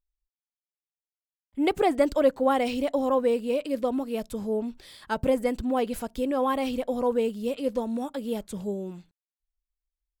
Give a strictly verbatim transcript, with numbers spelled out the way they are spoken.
Ni president uriko warehire uhoro wegie githomo gia tuhu. President Mwai Kibaki niwe warehire uhoro wegie githomo gia tuhu.